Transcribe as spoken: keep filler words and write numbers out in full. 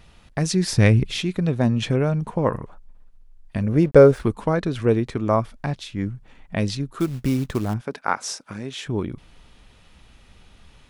As you say, she can avenge her own quarrel. And we both were quite as ready to laugh at you as you could be to laugh at us, I assure you.